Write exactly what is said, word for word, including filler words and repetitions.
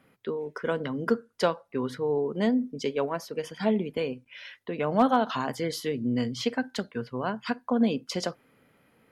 또 그런 연극적 요소는 이제 영화 속에서 살리되 또 영화가 가질 수 있는 시각적 요소와 사건의 입체적